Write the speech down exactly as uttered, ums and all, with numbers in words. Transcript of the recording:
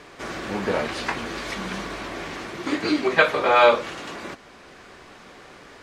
убирать. We have uh,